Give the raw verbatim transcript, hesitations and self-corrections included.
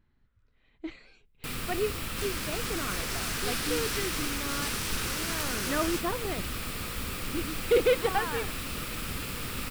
But he's, he's banking on it, though. Like, he does not care. No, he doesn't. He doesn't.